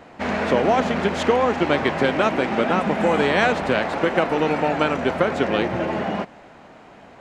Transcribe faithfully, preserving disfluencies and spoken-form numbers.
So Washington scores to make it ten nothing, but not before the Aztecs pick up a little momentum defensively.